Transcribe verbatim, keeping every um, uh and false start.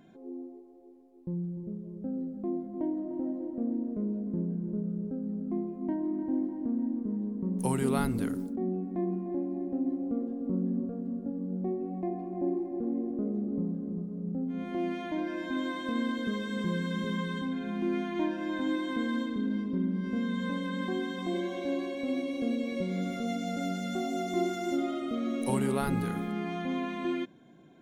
Audiolander. Audiolander.